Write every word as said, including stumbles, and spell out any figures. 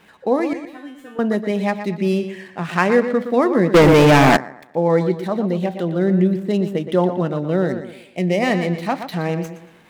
Or you're telling someone that they have to be a higher performer than they are. Or you tell them they have to learn new things they don't want to learn. And then in tough times,